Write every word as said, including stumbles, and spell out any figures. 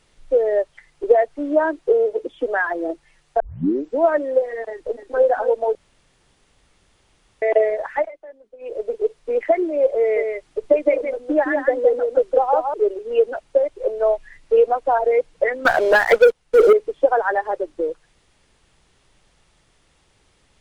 ذاتيا واجتماعيا. موضوع الحويرة هو موضوع حقيقة بيخلي السيدة في عندها نقطة ضعف اللي هي نقطة إنه هي ما صارت ما قدرت تشتغل على هذا الدور.